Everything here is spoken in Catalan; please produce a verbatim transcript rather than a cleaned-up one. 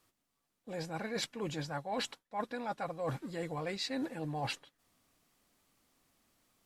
Les darreres pluges d'agost porten la tardor i aigualeixen el most.